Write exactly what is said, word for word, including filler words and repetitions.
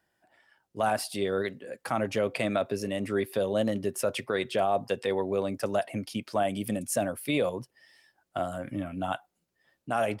last year. Connor Joe came up as an injury fill-in and did such a great job that they were willing to let him keep playing even in center field. Uh, you know, not not